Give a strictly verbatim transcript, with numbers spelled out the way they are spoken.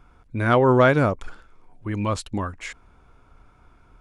Now we're right up. We must march.